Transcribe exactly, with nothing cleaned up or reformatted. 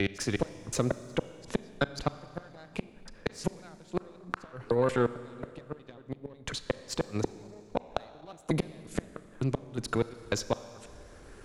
some it's good as well.